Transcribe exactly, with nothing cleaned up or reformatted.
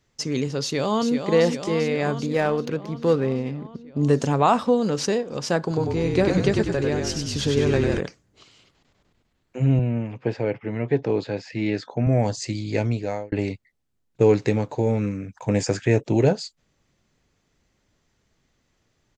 civilización? ¿Crees que habría otro tipo de, de trabajo? No sé. O sea, como que, ¿qué, qué afectaría si sucediera en la vida real? Mm, pues a ver, primero que todo, o sea, si es como así amigable todo el tema con, con estas criaturas,